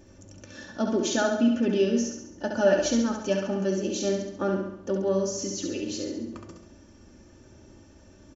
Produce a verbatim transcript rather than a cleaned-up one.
A bookshelf be produced, a collection of their conversations on the world's situation.